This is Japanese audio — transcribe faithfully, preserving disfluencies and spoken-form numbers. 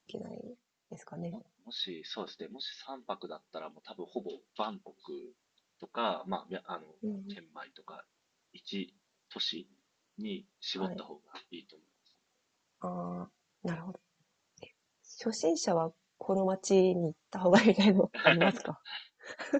けないですかね。ももし、そうですね、もしさんぱくだったら、もう多分ほぼバンコクとか、まあ、みゃあの、うん。チェンマイとか、一都市に絞はい。った方がいいと思います。ああ、なるほど。初心者はこの街に行った方がいいみたいなのありますか？